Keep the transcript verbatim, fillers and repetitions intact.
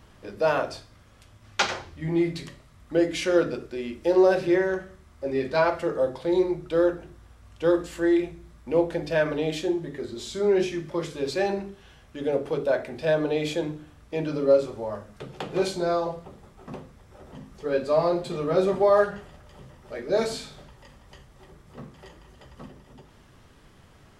that you need to make sure that the inlet here and the adapter are clean, dirt, dirt-free, no contamination, because as soon as you push this in, you're going to put that contamination into the reservoir. This now threads on to the reservoir like this.